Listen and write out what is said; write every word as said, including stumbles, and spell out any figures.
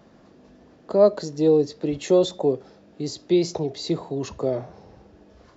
как сделать прическу из песни психушка